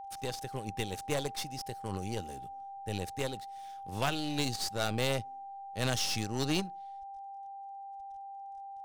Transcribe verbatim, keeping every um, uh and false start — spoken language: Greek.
τεχνο... η τελευταία λέξη της τεχνολογίας λέει του. Τελευταία λέξη. Βάλεις δαμέ ένα σιρούδι